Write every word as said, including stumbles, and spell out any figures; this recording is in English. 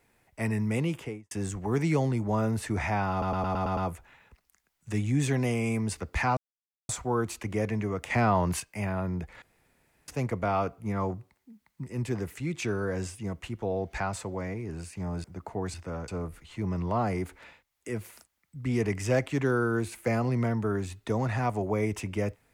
And in many cases, we're the only ones who have the usernames, the passwords to get into accounts. And think about, you know, into the future as, you know, people pass away, as, you know, as the course of, the, of human life. If, be it executors, family members, don't have a way to get